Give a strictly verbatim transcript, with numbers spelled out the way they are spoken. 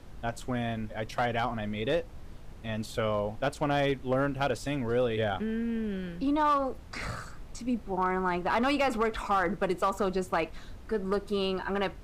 That's when I tried out and I made it. And so that's when I learned how to sing, really. Yeah. Mm. You know, to be born like that. I know you guys worked hard, but it's also just like good looking. I'm going to